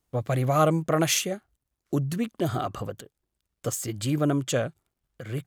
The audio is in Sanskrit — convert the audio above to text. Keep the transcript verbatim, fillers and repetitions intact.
स्वपरिवारं प्रणश्य उद्विग्नः अभवत्, तस्य जीवनं च रिक्तम्।